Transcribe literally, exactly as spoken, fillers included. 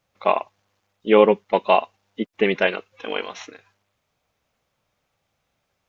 か、ヨーロッパか行ってみたいなって思いますね。